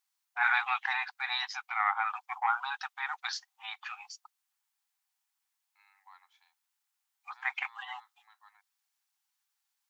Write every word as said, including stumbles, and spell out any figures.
Tal vez no tengo experiencia trabajando formalmente, pero pues he hecho esto. Mm, bueno, sí. ¿Usted qué opina? Muy buena.